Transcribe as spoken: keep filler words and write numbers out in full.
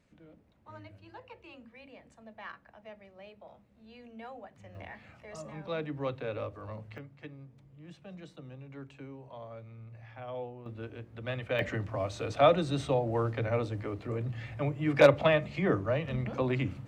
Do it. Well, and if you look at the ingredients on the back of every label, you know what's in there. There's I'm no... glad you brought that up, Irma. Can, can you spend just a minute or two on how the, the manufacturing process, how does this all work and how does it go through? And, and you've got a plant here, right, in mm-hmm. Kalihi?